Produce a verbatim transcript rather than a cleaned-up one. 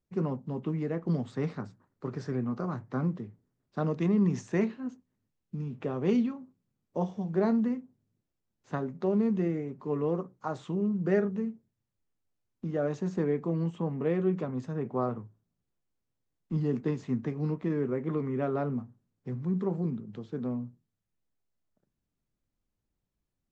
que no, no tuviera como cejas, porque se le nota bastante. O sea, no tiene ni cejas, ni cabello, ojos grandes, saltones de color azul, verde, y a veces se ve con un sombrero y camisas de cuadro. Y él te siente uno que de verdad que lo mira al alma. Es muy profundo, entonces no.